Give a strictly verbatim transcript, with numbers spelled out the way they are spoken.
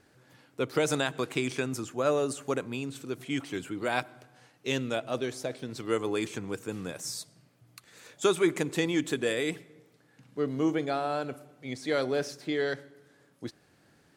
The present applications, as well as what it means for the futures, we wrap in the other sections of Revelation within this. So as we continue today, we're moving on. You see our list here.